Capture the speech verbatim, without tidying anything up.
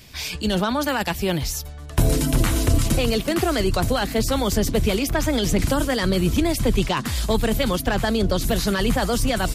y nos vamos de vacaciones. En el Centro Médico Azuaje somos especialistas en el sector de la medicina estética. Ofrecemos tratamientos personalizados y adaptados